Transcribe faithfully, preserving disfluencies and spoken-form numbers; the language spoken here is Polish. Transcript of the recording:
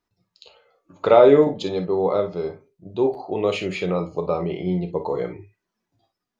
W kraju, gdzie nie było Ewy, duch unosił się nad wodami i niepokojem.